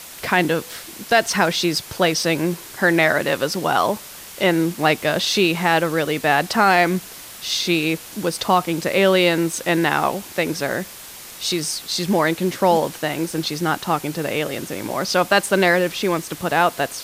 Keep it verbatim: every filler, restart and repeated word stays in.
kind of, that's how she's placing her narrative as well. In, like, a, she had a really bad time, she was talking to aliens, and now things are, she's she's more in control of things, and she's not talking to the aliens anymore. So if that's the narrative she wants to put out, that's